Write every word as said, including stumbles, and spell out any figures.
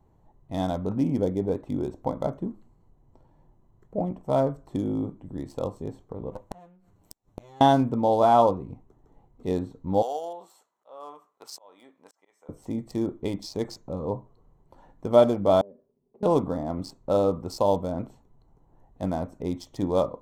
And I believe I give that to you as zero point five two. zero point five two degrees Celsius per little n. And the molality is moles of the solute, in this case that's C two H six O, divided by kilograms of the solvent, and that's H two O.